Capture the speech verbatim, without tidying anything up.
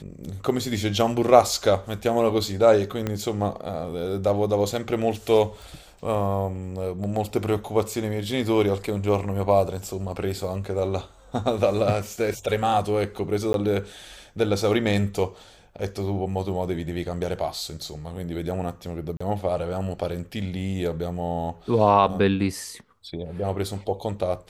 come si dice, giamburrasca, mettiamola così, dai, e quindi insomma eh, davo, davo sempre molto, ehm, molte preoccupazioni ai miei genitori, al che un giorno mio padre, insomma, preso anche dalla, dalla stremato, ecco, preso dalle- dall'esaurimento, ha detto tu, mo, tu mo devi, devi cambiare passo, insomma, quindi vediamo un attimo che dobbiamo fare, avevamo parenti lì, abbiamo, Wow, eh, bellissimo. sì, abbiamo preso un po' contatti.